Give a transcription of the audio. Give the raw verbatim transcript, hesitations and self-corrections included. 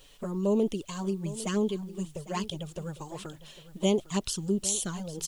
For a moment the alley resounded with the racket of the revolver. Then absolute silence